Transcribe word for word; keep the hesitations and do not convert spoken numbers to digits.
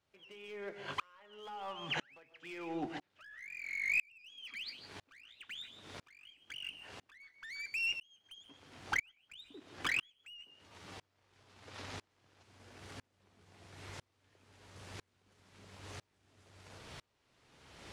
Dear, I love but you.